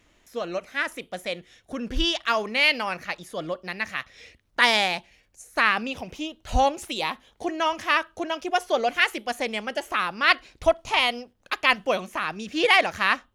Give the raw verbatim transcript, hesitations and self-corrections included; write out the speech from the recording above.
ส่วนลด ห้าสิบเปอร์เซ็นต์ คุณพี่เอาแน่นอนค่ะอีส่วนลดนั้นนะคะแต่สามีของพี่ท้องเสียคุณน้องคะคุณน้องคิดว่าส่วนลด ห้าสิบเปอร์เซ็นต์ เนี่ยมันจะสามารถทดแทนอาการป่วยของสามีพี่ได้เหรอคะ